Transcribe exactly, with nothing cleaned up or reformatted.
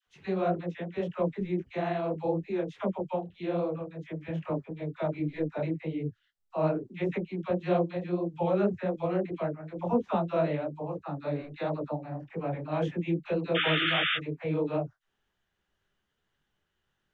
पिछली बार में champions trophy जीत के आए और बहुत ही अच्छा परफॉर्म किया उन्होंने चैंपियंस ट्रॉफी में, काबिल तारीफ है ये। और जैसे कि पंजाब में जो बॉलर्स है, बॉलर डिपार्टमेंट है बहुत शानदार है यार, बहुत शानदार है, क्या बताऊं मैं आपके बारे में। अर्शदीप कल का बॉलिंग आपने देखा ही होगा।